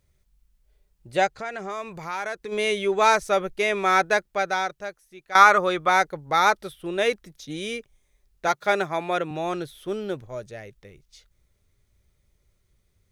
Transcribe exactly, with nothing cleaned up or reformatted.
जखन हम भारतमे युवासभकेँ मादक पदार्थक शिकार होयबाक बात सुनैत छी तखन हमर मन सुन्न भऽ जाइत अछि।